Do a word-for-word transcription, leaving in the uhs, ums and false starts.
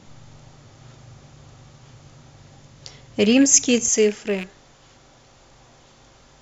римские цифры